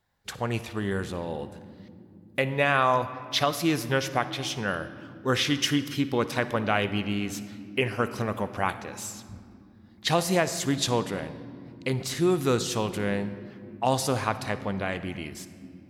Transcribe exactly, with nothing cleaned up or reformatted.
twenty-three years old. And now Chelsea is a nurse practitioner where she treats people with type one diabetes in her clinical practice. Chelsea has three children, and two of those children also have type one diabetes.